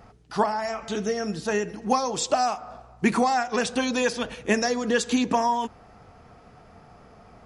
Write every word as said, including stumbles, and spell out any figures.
cry out to them to say, whoa, stop, be quiet, let's do this. And they would just keep on.